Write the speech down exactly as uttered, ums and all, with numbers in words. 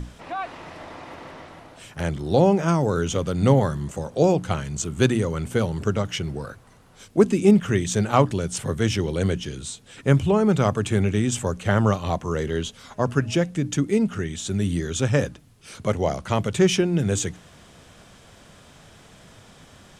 And long hours are the norm for all kinds of video and film production work. With the increase in outlets for visual images, employment opportunities for camera operators are projected to increase in the years ahead. But while competition in this